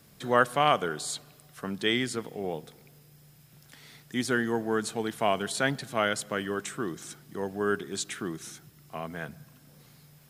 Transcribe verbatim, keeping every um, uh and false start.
to our fathers from days of old. These are your words, Holy Father. Sanctify us by your truth. Your word is truth. Amen.